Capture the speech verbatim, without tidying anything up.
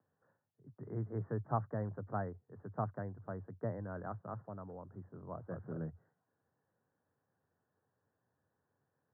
it, it's a tough game to play. It's a tough game to play. So get in early. That's, that's my number one piece of advice. Absolutely.